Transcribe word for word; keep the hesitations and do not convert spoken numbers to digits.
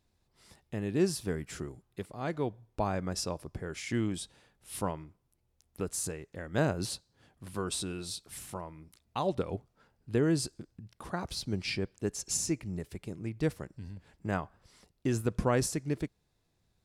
And it is very true. If I go buy myself a pair of shoes from, let's say, Hermes versus from Aldo, there is craftsmanship that's significantly different. Mm-hmm. Now, is the price significant?